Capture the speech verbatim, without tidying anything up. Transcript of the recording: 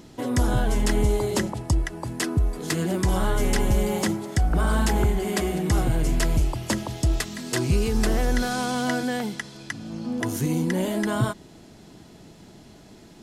Vinena